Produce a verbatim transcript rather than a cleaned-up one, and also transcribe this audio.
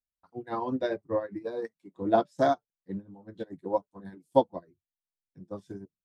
una onda de probabilidades que colapsa en el momento en el que vos pones el foco ahí. Entonces,